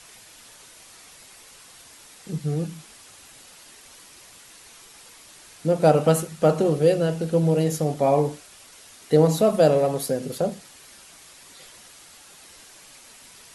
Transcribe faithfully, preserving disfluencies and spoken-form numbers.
Uhum. Não, cara, pra, pra tu ver, na época que eu morei em São Paulo, tem uma favela lá no centro, sabe?